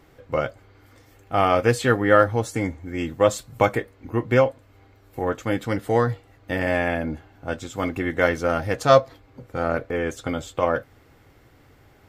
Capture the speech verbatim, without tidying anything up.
But uh, this year we are hosting the Rust Bucket group build for twenty twenty-four, and I just want to give you guys a heads up that it's going to start